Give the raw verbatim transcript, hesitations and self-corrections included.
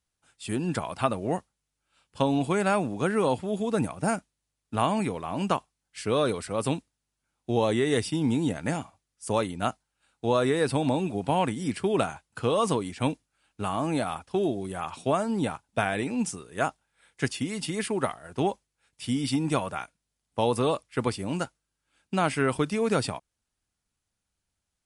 寻找它的窝，捧回来五个热乎乎的鸟蛋。狼有狼道，蛇有蛇踪。我爷爷心明眼亮，所以呢，我爷爷从蒙古包里一出来，咳嗽一声，狼呀、兔呀、獾呀、百灵子呀，这齐齐竖着耳朵，提心吊胆，否则是不行的，那是会丢掉小